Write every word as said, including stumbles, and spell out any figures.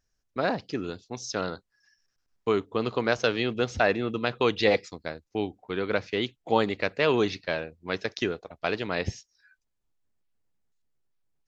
Mas é aquilo, né? Funciona. Pô, quando começa a vir o dançarino do Michael Jackson, cara. Pô, coreografia icônica até hoje, cara. Mas aquilo, atrapalha demais.